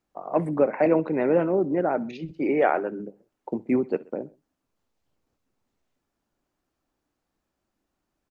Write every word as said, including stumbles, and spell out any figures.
افجر حاجه ممكن نعملها نقعد نلعب جي تي ايه على الكمبيوتر، فاهم؟